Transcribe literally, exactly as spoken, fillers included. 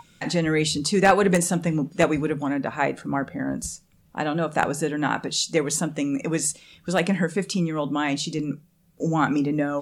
generation too, that would have been something that we would have wanted to hide from our parents. I don't know if that was it or not, but she, there was something, it was, it was like in her fifteen year old mind, she didn't want me to know